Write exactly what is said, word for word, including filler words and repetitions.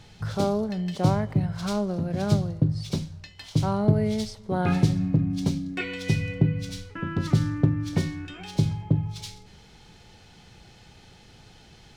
Cold and dark and hollow, it always, always blind.